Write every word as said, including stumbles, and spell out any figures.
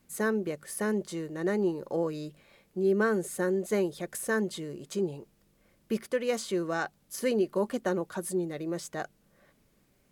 さんびゃくさんじゅうななにん多い にまんさんぜんひゃくさんじゅういちにん。ビクトリア州はついにごけたの数になりました。